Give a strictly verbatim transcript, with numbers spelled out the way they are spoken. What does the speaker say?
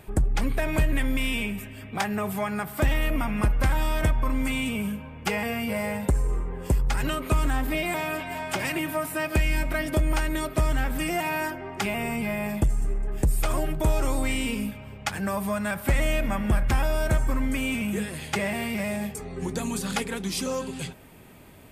No tengo enemies, manos buena fe, me matará por mí. Yeah, yeah. Mano, tô na via, vinte e quatro sete atrás do mano, eu tô na via. Yeah, yeah. Sou um puro I, mano, vou na fé, me matará por mim. Yeah, yeah, yeah. Mudamos a regra do jogo.